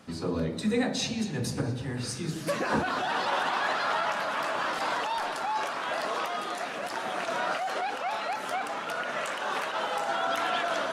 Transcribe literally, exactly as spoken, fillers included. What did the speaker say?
So like, dude, they got cheese nips back here. Excuse me.